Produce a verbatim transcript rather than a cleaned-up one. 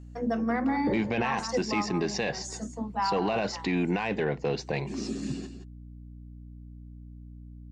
And the murmur We've been asked to cease and desist, so let us do neither of those things.